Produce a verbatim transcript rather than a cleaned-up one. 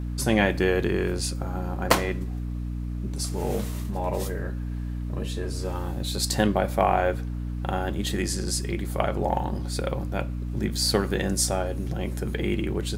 First thing I did is uh, I made this little model here, which is uh, it's just ten by five, uh, and each of these is eighty-five long, so that leaves sort of the inside length of eighty, which is